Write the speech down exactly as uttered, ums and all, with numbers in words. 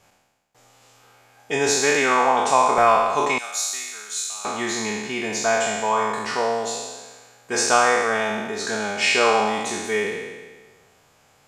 In this video, I want to talk about hooking up speakers uh, using impedance matching volume controls. This diagram is going to show on the YouTube video.